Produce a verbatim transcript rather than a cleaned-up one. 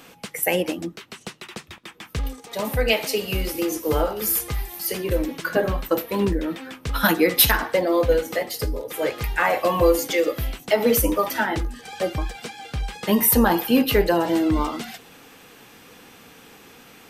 Exciting. Don't forget to use these gloves so you don't cut off a finger while you're chopping all those vegetables like I almost do every single time. Like, thanks to my future daughter-in-law.